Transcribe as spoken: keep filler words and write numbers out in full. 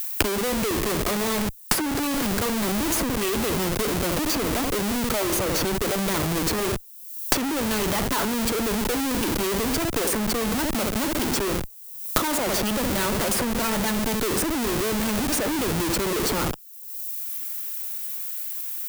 Ký đơn đổi thưởng online. Suzuki thành công nắm bắt xu thế để hoàn thiện và phát triển đáp ứng nhu cầu giải trí của đông đảo người chơi. Chính điều này đã tạo nên chỗ đứng cũng như vị thế vững chắc của sân chơi hot bậc nhất thị trường. Kho giải trí độc đáo tại Sumpa đang quy tụ rất nhiều game hay hấp dẫn để người chơi lựa chọn.